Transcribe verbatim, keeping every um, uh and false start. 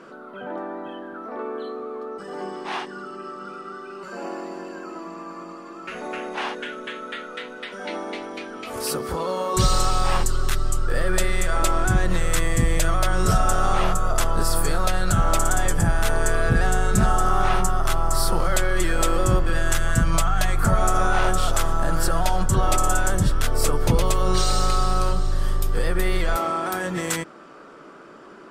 So pull up, baby, I need your love. This feeling I've had enough. Swear you've been my crush, and don't blush. So pull up, baby, I need